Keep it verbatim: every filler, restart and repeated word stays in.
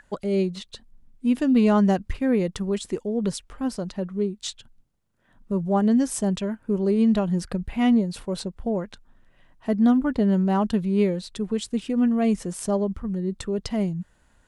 aged, even beyond that period to which the oldest present had reached. The one in the center, who leaned on his companions for support, had numbered an amount of years to which the human race is seldom permitted to attain.